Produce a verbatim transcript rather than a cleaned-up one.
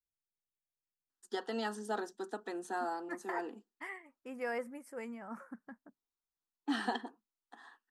Ya tenías esa respuesta pensada, no se vale. Y yo es mi sueño.